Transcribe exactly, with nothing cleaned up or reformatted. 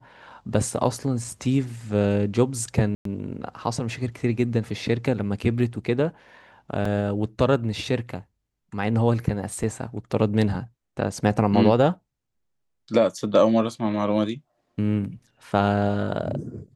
بس اصلا ستيف آه، جوبز كان حصل مشاكل كتير جدا في الشركة لما كبرت وكده. آه، واتطرد من الشركة، مع ان هو اللي كان اساسها واتطرد منها. انت سمعت عن الموضوع مم. ده؟ لا تصدق، اول مره اسمع المعلومه دي. امم ف